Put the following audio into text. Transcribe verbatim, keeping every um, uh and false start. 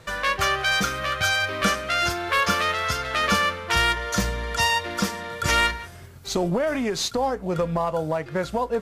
So where do you start with a model like this? Well, if